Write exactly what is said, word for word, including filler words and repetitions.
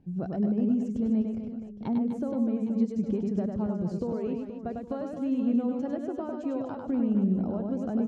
a ladies' clinic, and it's so amazing just to get to that part of the story. But firstly, you know, tell us about your upbringing. What was Ali